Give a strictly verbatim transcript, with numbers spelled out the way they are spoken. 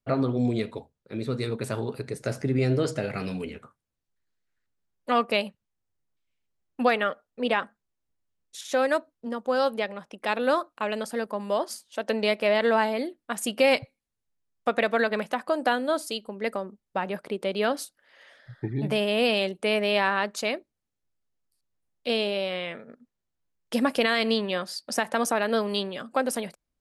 agarrando algún muñeco. Al mismo tiempo que está, ju- que está escribiendo, está agarrando un muñeco. Ok. Bueno, mira, yo no, no puedo diagnosticarlo hablando solo con vos. Yo tendría que verlo a él. Así que, po- pero por lo que me estás contando, sí cumple con varios criterios Ujú. del T D A H, eh, que es más que nada de niños. O sea, estamos hablando de un niño. ¿Cuántos años